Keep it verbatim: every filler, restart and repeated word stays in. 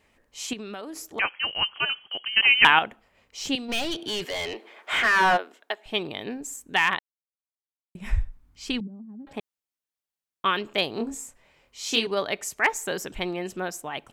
She most likely loud. She may even have opinions that she will have opinions on things. She will express those opinions most likely